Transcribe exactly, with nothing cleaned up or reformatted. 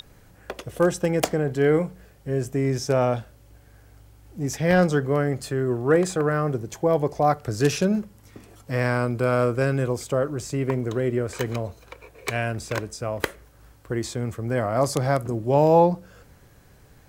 The first thing it's going to do is these, uh, these hands are going to race around to the twelve o'clock position, and uh, then it'll start receiving the radio signal and set itself pretty soon from there. I also have the wall